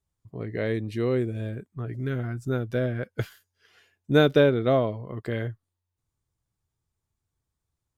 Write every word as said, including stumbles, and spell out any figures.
Like, I enjoy that. Like, nah, it's not that. Not that at all, okay?